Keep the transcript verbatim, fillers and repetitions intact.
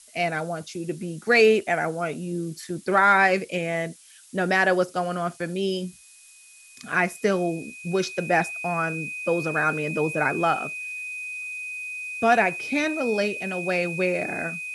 and I want you to be great, and I want you to thrive. And no matter what's going on for me, I still wish the best on those around me and those that I love. But I can relate in a way where